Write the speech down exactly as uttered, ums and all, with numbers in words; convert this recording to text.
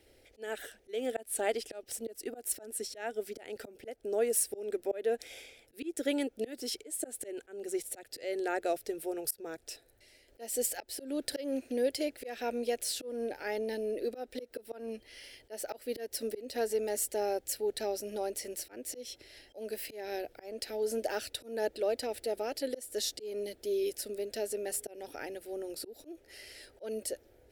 nach längerer Zeit, ich glaube, es sind jetzt über zwanzig Jahre, wieder ein komplett neues Wohngebäude. Wie dringend nötig ist das denn angesichts der aktuellen Lage auf dem Wohnungsmarkt? Das ist absolut dringend nötig. Wir haben jetzt schon einen Überblick gewonnen, dass auch wieder zum Wintersemester zweitausendneunzehn zwanzig ungefähr eintausendachthundert Leute auf der Warteliste stehen, die zum Wintersemester noch eine Wohnung suchen. Und